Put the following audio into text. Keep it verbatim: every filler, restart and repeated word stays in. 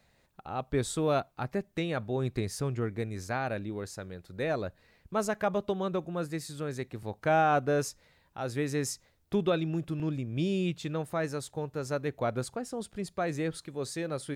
A pessoa até tem a boa intenção de organizar ali o orçamento dela, mas acaba tomando algumas decisões equivocadas, às vezes tudo ali muito no limite, não faz as contas adequadas. Quais são os principais erros que você, na sua